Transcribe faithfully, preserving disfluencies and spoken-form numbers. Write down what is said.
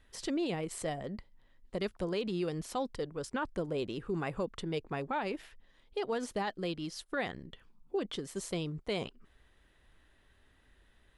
To me, I said, that if the lady you insulted was not the lady whom I hoped to make my wife, it was that lady's friend, which is the same thing.